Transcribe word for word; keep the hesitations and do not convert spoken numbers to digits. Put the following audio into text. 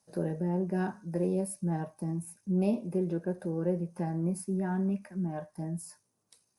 Belga Dries Mertens, né del giocatore di tennis Yannick Mertens.